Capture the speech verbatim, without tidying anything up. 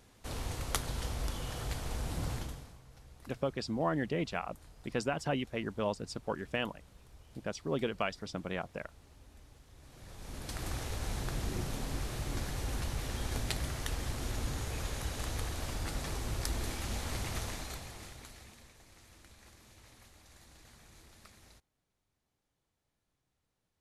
To focus more on your day job, because that's how you pay your bills and support your family. I think that's really good advice for somebody out there.